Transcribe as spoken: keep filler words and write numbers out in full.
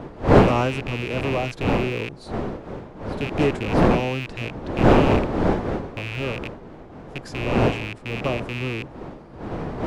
with eyes upon the everlasting wheels, stood Beatrice, all intent on her, fixing her vision from above the move.